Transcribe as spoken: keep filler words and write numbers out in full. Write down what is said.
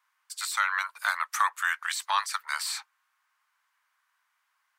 discernment and appropriate responsiveness.